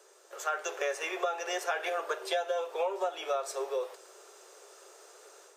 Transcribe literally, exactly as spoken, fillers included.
ਸਾਡੇ ਤੋਂ ਪੈਸੇ ਵੀ ਮੰਗਦੇ ਆ। ਸਾਡੇ ਹੁਣ ਬੱਚਿਆਂ ਦਾ ਕੌਣ ਵਾਲੀ ਵਾਰਸ ਹੋਊਗਾ?